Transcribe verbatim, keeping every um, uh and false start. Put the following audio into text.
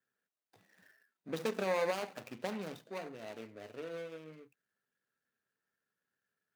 Beste proba bat Akitania eskualdearen berreskuratzea da.